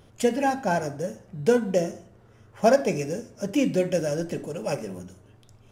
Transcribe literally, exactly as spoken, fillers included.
ಚದುರಾಕಾರದ ದೊಡ್ಡ ಹೊರತೆಗೆದ ಅತಿ ದೊಡ್ಡದಾದ ತ್ರಿಕೋನವಾಗಿರುವುದು.